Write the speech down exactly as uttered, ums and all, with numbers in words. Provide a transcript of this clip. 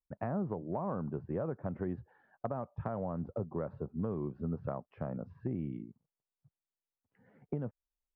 as alarmed as the other countries about Taiwan's aggressive moves in the South China Sea. In a